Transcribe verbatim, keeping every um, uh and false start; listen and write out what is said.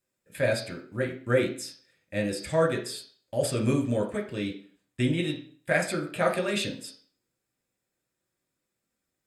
faster rate rates. And as targets also moved more quickly, they needed faster calculations.